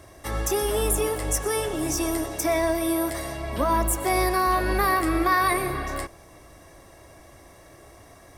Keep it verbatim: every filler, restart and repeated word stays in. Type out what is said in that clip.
Tease you, squeeze you, tell you what's been on my mind.